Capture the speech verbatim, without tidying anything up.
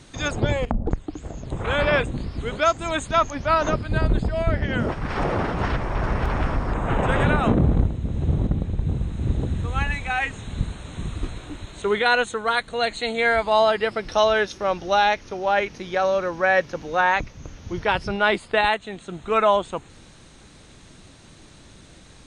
We just made. There it is. We built it with stuff we found up and down the shore here. Check it out. Come on in, guys. So we got us a rock collection here of all our different colors, from black to white to yellow to red to black. We've got some nice thatch and some good old support.